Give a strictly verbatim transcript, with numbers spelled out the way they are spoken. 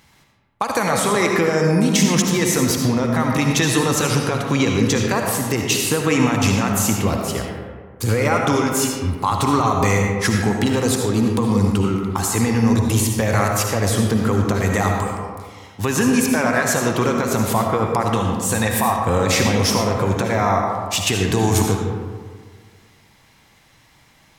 Partea nasoală e că nici nu știe să-mi spună cam prin ce zonă s-a jucat cu el. Încercați, deci, să vă imaginați situația. Trei adulți, patru labe și un copil răscolind pământul, asemenea unor disperați care sunt în căutare de apă. Văzând disperarea, se alătură ca să-mi facă, pardon, să ne facă și mai ușoară căutarea și cele două jucători.